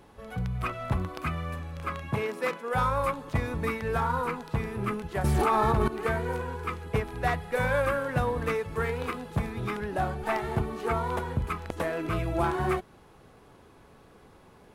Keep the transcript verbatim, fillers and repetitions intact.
Is it wrong to belong to just one girl? If that girl only brings to you love and joy, tell me why.